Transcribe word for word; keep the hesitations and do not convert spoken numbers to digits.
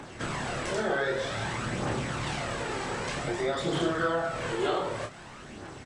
Alright. Anything else, Mister Rivera? No.